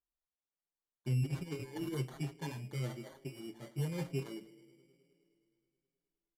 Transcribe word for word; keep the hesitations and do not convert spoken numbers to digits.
El dice de ello existe en todas las civilizaciones y religiones.